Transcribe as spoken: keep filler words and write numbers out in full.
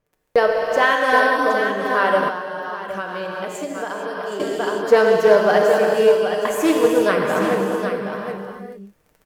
ꯆꯞ ꯆꯥꯅ ꯃꯃꯨꯠ ꯐꯥꯔꯕ ꯈꯥꯃꯦꯟ ꯑꯁꯤꯟꯕ ꯑꯃꯒꯤ ꯆꯝꯖꯕ ꯑꯁꯤꯗꯤ ꯑꯁꯦꯡꯕ ꯅꯨꯡꯉꯥꯏꯕ ꯑꯃꯅꯤ꯫